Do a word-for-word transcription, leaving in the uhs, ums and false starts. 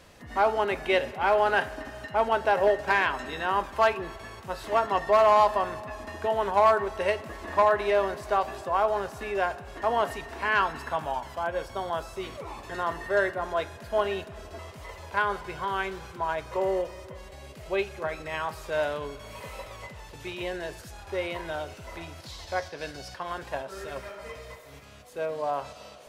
I want to get it. I want to, I want that whole pound. You know, I'm fighting. I sweat my butt off. I'm going hard with the hit cardio and stuff. So I want to see that. I want to see pounds come off. I just don't want to see. And I'm very. I'm like twenty pounds behind my goal weight right now. So to be in this, stay in the, be effective in this contest. So, so uh,